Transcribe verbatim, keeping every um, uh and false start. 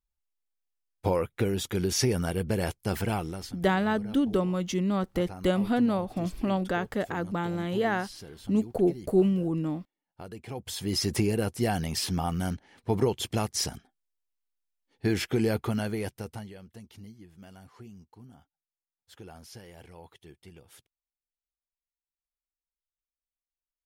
Parker skulle senare berätta för alla som dans la dodomedjino tetem heno honhlom gake agbalan ya nuko komono hade kroppsvisiterat gärningsmannen på brottsplatsen. Hur skulle jag kunna veta att han gömt en kniv mellan skinkorna? Skulle han säga rakt ut i luft.